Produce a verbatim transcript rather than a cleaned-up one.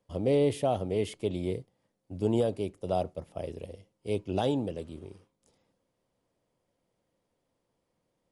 हमेशा हमेश के लिए दुनिया के इक़्तिदार पर फायज रहे, एक लाइन में लगी हुई है।